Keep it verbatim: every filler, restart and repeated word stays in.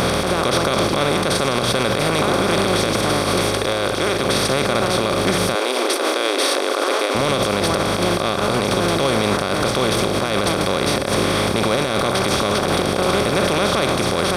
Koska mä olen itse sanonut sen, että ihan niinku yrityksen, yrityksessä ei kannattaisi olla yhtään ihmistä töissä, joka tekee monotonista äh, niinku toimintaa, jotka toistuu päivästä toiseen. Niin kuin enää kaksikymmentä kaksikymmentäluvulla. Et ne tulee kaikki pois.